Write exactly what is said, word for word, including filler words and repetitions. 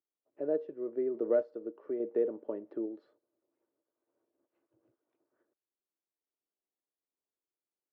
And that should reveal the rest of the Create Datum Point tools.